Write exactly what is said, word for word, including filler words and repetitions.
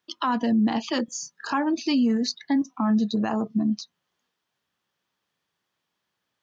Other methods currently used and under development.